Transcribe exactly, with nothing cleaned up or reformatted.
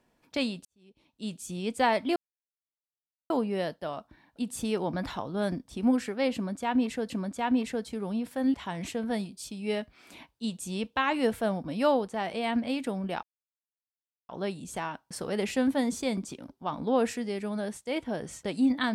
这一期以及在六六月的一期，我们讨论题目是为什么加密社什么加密社区容易分谈身份与契约，以及八月份我们又在 A M A 中聊聊了一下所谓的身份陷阱，网络世界中的 status 的阴暗